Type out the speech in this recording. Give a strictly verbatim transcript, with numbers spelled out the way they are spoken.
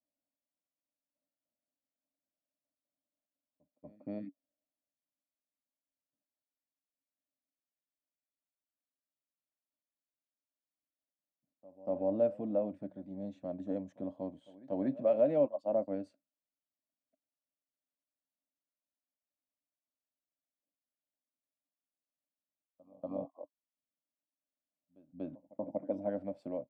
أوكي. طب والله فل أوي الفكرة دي، ماشي، ما عنديش أي مشكلة خالص. طب ودي بتبقى غالية والّا أسعارها كويسة؟ تمام. بتفكّر كذا حاجة في نفس الوقت.